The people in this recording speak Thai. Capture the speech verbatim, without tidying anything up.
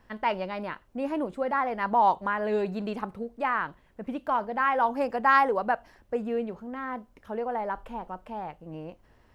งานแต่งยังไงเนี่ยนี่ให้หนูช่วยได้เลยนะบอกมาเลยยินดีทำทุกอย่างเป็นพิธีกรก็ได้ร้องเพลงก็ได้หรือว่าแบบไปยืนอยู่ข้างหน้าเขาเรียกว่าอะไรรับแขกรับแขกอย่างนี้